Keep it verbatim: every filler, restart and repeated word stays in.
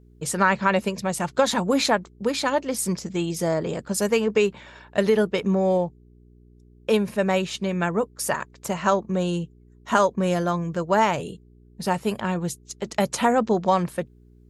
And I kind of think to myself, gosh, I wish I'd wish I'd listened to these earlier, because I think it'd be a little bit more information in my rucksack to help me help me along the way. Because I think I was a, a terrible one for